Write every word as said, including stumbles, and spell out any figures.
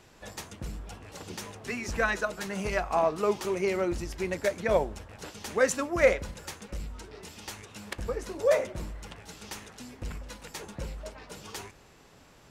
These guys up in here are local heroes. It's been a great... Yo, where's the whip? Where's the whip?